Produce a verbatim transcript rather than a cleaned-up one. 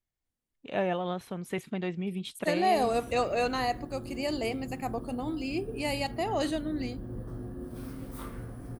Ela lançou, não sei se foi em Você leu? dois mil e vinte e três. Eu, eu, eu, na época, eu queria ler, mas acabou que eu não li, e aí até hoje eu não li.